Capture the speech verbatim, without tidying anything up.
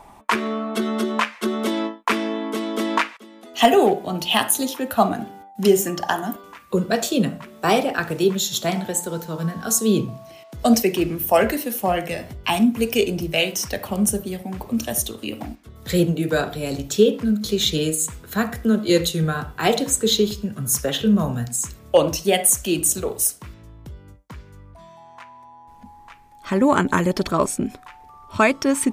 Hallo und herzlich willkommen. Wir sind Anna und Martina, beide akademische Steinrestauratorinnen aus Wien. Und wir geben Folge für Folge Einblicke in die Welt der Konservierung und Restaurierung. Reden über Realitäten und Klischees, Fakten und Irrtümer, Alltagsgeschichten und Special Moments. Und jetzt geht's los. Hallo an alle da draußen. Heute sitzen